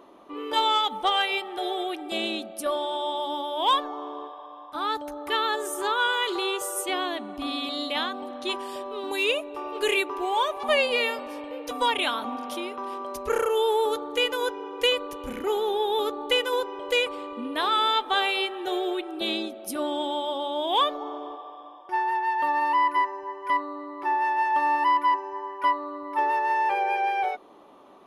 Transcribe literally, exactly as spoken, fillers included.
На войну не идем. Отказались белянки, мы грибовые дворянки. Тпруты, ну ты, тпруты, ну ты, на войну не идем.